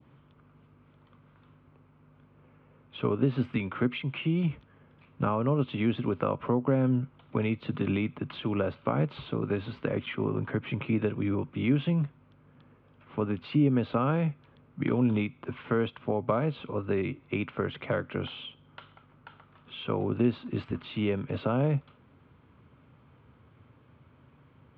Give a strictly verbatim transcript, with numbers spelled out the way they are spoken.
So this is the encryption key. Now in order to use it with our program, we need to delete the two last bytes. So this is the actual encryption key that we will be using. For the T M S I, we only need the first four bytes or the eight first characters. So this is the T M S I.